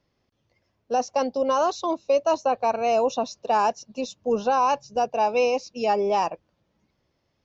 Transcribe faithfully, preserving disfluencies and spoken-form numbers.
Les cantonades són fetes de carreus estrats disposats de través i al llarg.